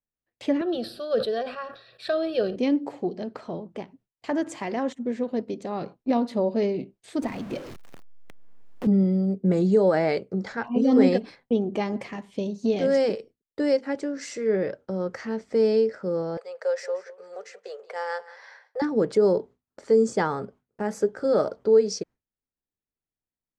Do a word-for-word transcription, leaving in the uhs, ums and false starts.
提拉米苏我觉得它稍微有一点苦的口感，它的材料是不是会比较要求会复杂一点？嗯，没有哎，嗯它还有那个因为饼干咖啡液，对对，它就是呃咖啡和那个手指拇指饼干。那我就分享巴斯克多一些。